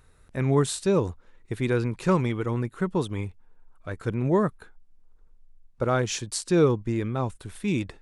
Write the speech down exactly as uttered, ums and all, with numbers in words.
And worse still, if he doesn't kill me but only cripples me, I couldn't work. But I should still be a mouth to feed.